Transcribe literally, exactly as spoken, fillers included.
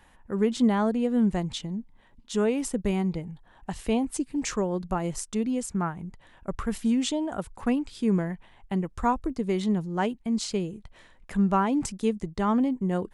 originality of invention, joyous abandon, a fancy controlled by a studious mind, a profusion of quaint humor, and a proper division of light and shade, combine to give the dominant note